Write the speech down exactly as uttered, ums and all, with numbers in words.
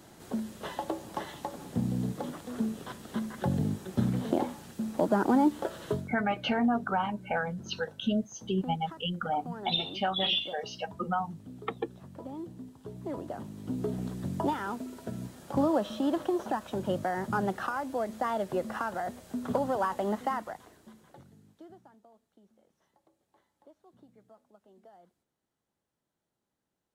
Here, hold that one in. Her maternal grandparents were King Stephen of England and Matilda the First of Boulogne. Tap it in. There we go. Now, glue a sheet of construction paper on the cardboard side of your cover, overlapping the fabric. Do this on both pieces. This will keep your book looking good